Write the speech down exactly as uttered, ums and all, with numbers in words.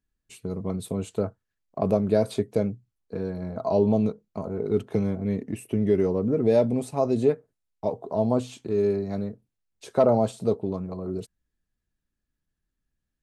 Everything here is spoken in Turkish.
düşünüyorum. Hani sonuçta adam gerçekten e, Alman e, ırkını hani üstün görüyor olabilir veya bunu sadece a- amaç e, yani çıkar amaçlı da kullanıyor olabilir.